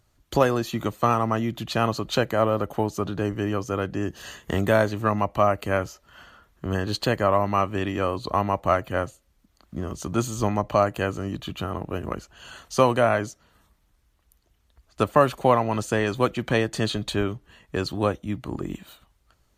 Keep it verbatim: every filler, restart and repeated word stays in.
playlist you can find on my YouTube channel. So check out other quotes of the day videos that I did. And guys, if you're on my podcast, man, just check out all my videos on my podcast. You know, so this is on my podcast and YouTube channel. But anyways, so guys, the first quote I want to say is, what you pay attention to is what you believe.